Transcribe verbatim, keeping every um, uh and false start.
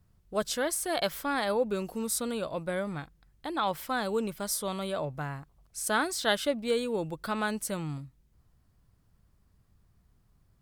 Wɔkyerɛ sɛ ɛfa a ɛwɔ benkum so no yɛ ɔbarima, ɛna ɔfa a ɛwɔ nifa so no yɛ ɔbaa. Saa nsrahwɛbea yi wɔ Bukamante mu.